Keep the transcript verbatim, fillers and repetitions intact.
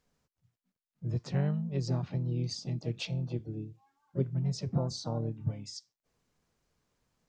The term is often used interchangeably with municipal solid waste.